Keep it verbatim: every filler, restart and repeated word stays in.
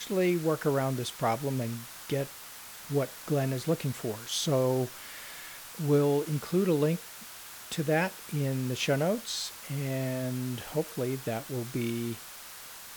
actually work around this problem and get what Glenn is looking for. So we'll include a link to that in the show notes, and hopefully that will be